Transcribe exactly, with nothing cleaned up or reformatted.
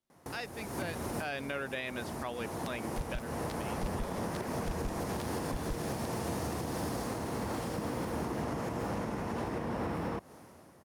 I think that uh, Notre Dame is probably playing better than me.